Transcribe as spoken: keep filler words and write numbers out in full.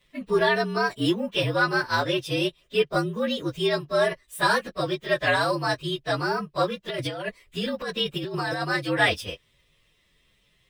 પુરાણમાં એવું કહેવામાં આવે છે કે પંગુની ઉથિરમ પર સાત પવિત્ર તળાવોમાંથી તમામ પવિત્ર જળ તિરુપતિ તિરુમાલામાં જોડાય છે.